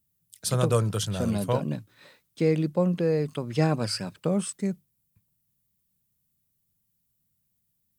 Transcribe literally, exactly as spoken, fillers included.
Στον το, Αντώνη το συνάδελφο. Αντώνη, ναι. Και λοιπόν το, το διάβασε αυτός και